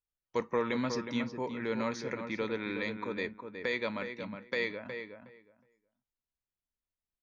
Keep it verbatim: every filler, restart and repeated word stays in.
Por problemas de tiempo, Leonor se retiró del elenco de "Pega Martín, pega".